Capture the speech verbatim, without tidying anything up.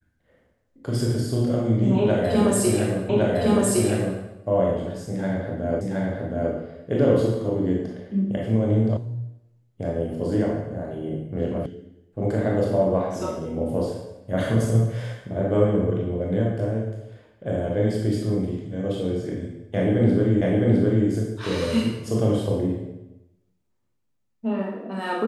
قصة الصوت قوي دي لا يعني مش بحس ان هي لا يعني مش بحس ان هي اه يعني مش بحس ان دي حاجة بحبها قوي، دي حاجة بحبها قوي الا لو صوت قوي جدا. يعني في مغنيين يعني فظيع يعني م- ما في، فممكن احب اسمعه لوحده يعني منفصل. يعني مثلا بحب قوي المغنية بتاعت آه، اغاني سبيس تون دي اللي هي رشا رزق دي. يعني دي بالنسبة لي يعني دي بالنسبة لي ست آه، صوتها مش طبيعي.